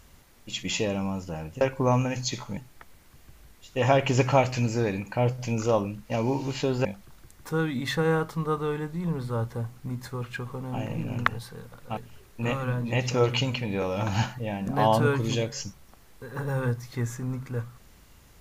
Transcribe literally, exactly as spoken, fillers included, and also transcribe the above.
Hiçbir şey yaramaz derdi. Diğer kulağımdan hiç çıkmıyor. İşte herkese kartınızı verin, kartınızı alın. Ya bu bu sözler. Tabii iş hayatında da öyle değil mi zaten? Network çok önemli. Aynen değil mi mesela? Ne, networking mi diyorlar? Yani ağını kuracaksın. Evet, kesinlikle.